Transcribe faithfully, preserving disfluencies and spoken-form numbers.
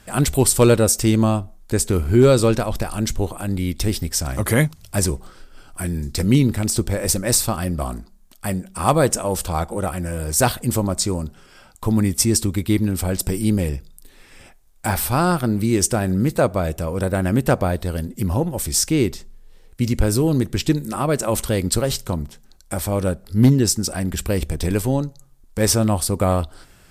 Je anspruchsvoller das Thema, desto höher sollte auch der Anspruch an die Technik sein. Okay. Also einen Termin kannst du per S M S vereinbaren. Einen Arbeitsauftrag oder eine Sachinformation kommunizierst du gegebenenfalls per E-Mail. Erfahren, wie es deinem Mitarbeiter oder deiner Mitarbeiterin im Homeoffice geht, wie die Person mit bestimmten Arbeitsaufträgen zurechtkommt, erfordert mindestens ein Gespräch per Telefon, besser noch sogar